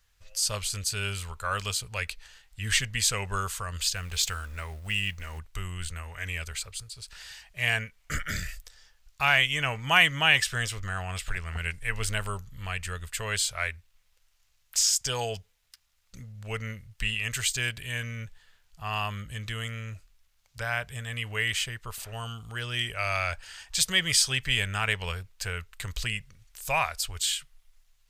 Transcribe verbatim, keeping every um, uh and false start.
substances, regardless of, like, you should be sober from stem to stern. No weed, no booze, no any other substances. And I, you know, my, my experience with marijuana is pretty limited. It was never my drug of choice. I still wouldn't be interested in, um, in doing that in any way, shape, or form, really. Uh, just made me sleepy and not able to, to complete thoughts, which